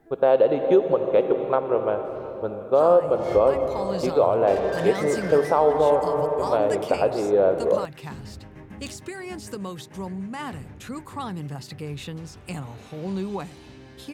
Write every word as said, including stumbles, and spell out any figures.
Người ta đã đi trước mình cả chục năm rồi mà. Mình có mình có chỉ gọi là để theo, theo sau thôi. Nhưng mà hiện tại thì uh, Experience the most dramatic true crime investigations in a whole new way.